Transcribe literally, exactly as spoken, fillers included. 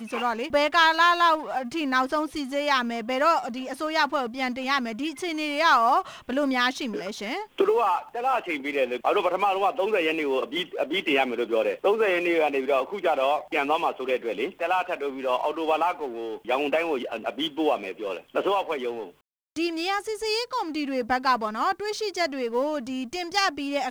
ဆိုတော့လေဘယ်ကာလလောက်အထိနောက်ဆုံးစီစစ်ရမယ်ဘယ်တော့ဒီအစိုးရဖွဲ့ကိုပြန်တင်ရမယ်ဒီအခြေအနေတွေကရောဘယ်လိုများရှိမလဲရှင်သူတို့ကတက်လာအချိန်ပြီးတယ်လေအဲ့တော့ပထမတော့သုံးဆယ်ရက်နေ့ကိုအပြီးအပြီးတင်ရမယ်လို့ပြောတယ်သုံးဆယ်ရက်နေ့ကနေပြီးတော့အခုကျတော့ပြန်သွားမှာဆိုတဲ့အတွက်လေတက်လာထပ်တိုးပြီးတော့အော်တိုဘာလကုန်ကိုရောင်တိုင်းကိုအပြီးပို့ရမယ်ပြောတယ်အစိုးရဖွဲ့ရုံးကိုဒီမြေယာစစ်ဆေးရေးကော်မတီတွေဘက်ကပေါ့နော်တွေးရှိချက်တွေကိုဒီတင်ပြပြီးတဲ့